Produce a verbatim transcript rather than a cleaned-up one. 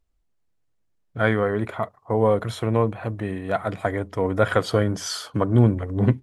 ايوه ايوه ليك حق، هو كريستيانو رونالدو بيحب يعقد الحاجات، هو بيدخل ساينس، مجنون مجنون.